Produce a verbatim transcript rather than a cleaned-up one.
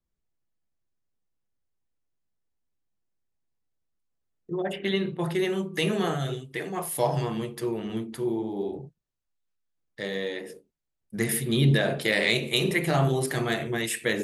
Eu acho que ele, porque ele não tem uma, não tem uma forma muito, muito definida, que é en- entre aquela música mais, mais